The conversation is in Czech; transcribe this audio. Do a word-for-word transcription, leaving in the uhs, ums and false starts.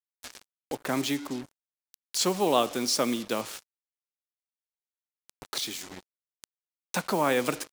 okamžiku, co volá ten samý dav? Ukřižuj. Taková je vrtka